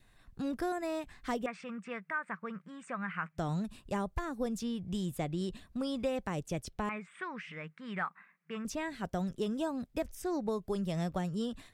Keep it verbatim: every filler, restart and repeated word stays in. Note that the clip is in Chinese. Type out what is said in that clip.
不过呢，学业成绩九十分以上的学童，有百分之二十二每礼拜食一摆素食的记录，并且学童营养摄取无均衡的原因，